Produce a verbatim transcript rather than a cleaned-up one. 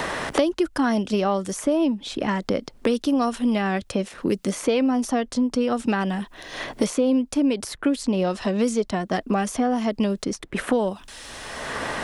"Thank you kindly all the same," she added, breaking off her narrative with the same uncertainty of manner, the same timid scrutiny of her visitor that Marcella had noticed before.